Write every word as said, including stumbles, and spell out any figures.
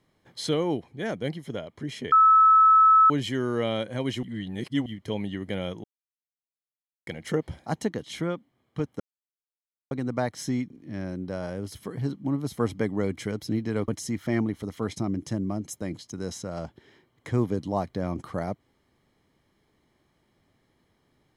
So, yeah, thank you for that. Appreciate it. How was your, uh, how was your, you, you told me you were going to, going to trip? I took a trip, put the dog in the back seat, and uh, it was for his, one of his first big road trips, and he did went to see family for the first time in ten months thanks to this uh, COVID lockdown crap.